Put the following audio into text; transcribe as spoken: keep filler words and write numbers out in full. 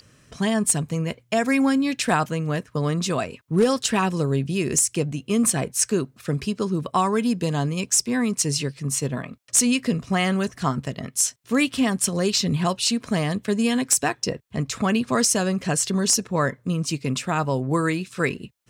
Plan something that everyone you're traveling with will enjoy. Real traveler reviews give the inside scoop from people who've already been on the experiences you're considering, so you can plan with confidence. Free cancellation helps you plan for the unexpected, and twenty-four seven customer support means you can travel worry-free.